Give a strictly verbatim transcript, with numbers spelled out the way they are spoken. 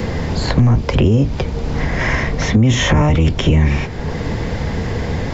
смотреть смешарики.